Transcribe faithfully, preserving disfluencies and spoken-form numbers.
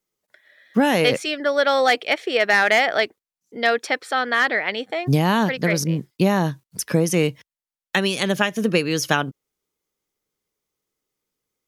Right. They seemed a little like iffy about it. Like no tips on that or anything. Yeah. Pretty there crazy. Was, yeah. It's crazy. I mean, and the fact that the baby was found